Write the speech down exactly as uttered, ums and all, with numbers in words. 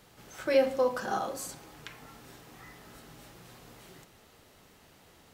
Three or four curls.